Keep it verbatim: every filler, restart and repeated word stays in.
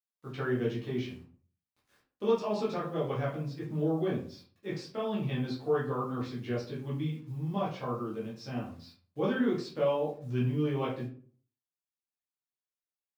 Frateri Vegetation. But let's also talk about what happens if Moore wins. Expelling him, as Cory Gardner suggested, would be much harder than it sounds. Whether to expel the newly elected